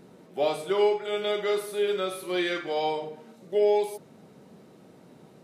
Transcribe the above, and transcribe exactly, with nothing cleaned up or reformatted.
возлюбленного Сына Своего, Господа.